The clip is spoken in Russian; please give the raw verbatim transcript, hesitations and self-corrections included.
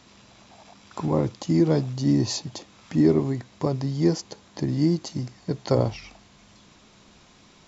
квартира десять первый подъезд третий этаж